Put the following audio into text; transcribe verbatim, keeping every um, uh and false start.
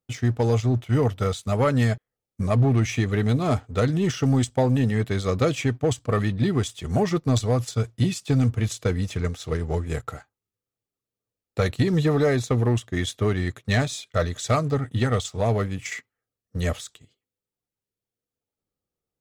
еще и положил твердое основание на будущие времена, дальнейшему исполнению этой задачи по справедливости может назваться истинным представителем своего века. Таким является в русской истории князь Александр Ярославович Невский.